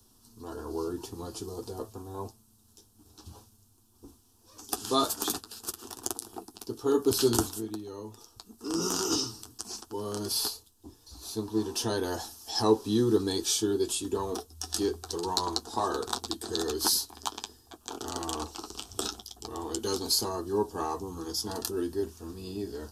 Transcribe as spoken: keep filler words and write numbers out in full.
I'm not going to worry too much about that for now. But the purpose of this video was simply to try to help you to make sure that you don't get the wrong part, because uh, well, it doesn't solve your problem, and it's not very good for me either.